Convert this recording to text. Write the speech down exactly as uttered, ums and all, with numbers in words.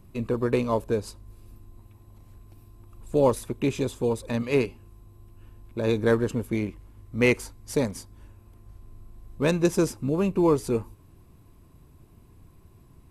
interpreting of this force, fictitious force M A, like a gravitational field, makes sense. When this is moving towards the